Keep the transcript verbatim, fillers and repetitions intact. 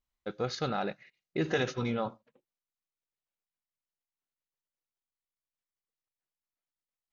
personale, il telefonino